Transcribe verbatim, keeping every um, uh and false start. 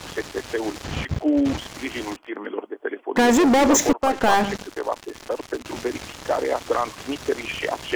это, это ultimul sprijinul firmelor de telefonie. Кажи бабушке пока. Câteva testări pentru verificarea transmiterii și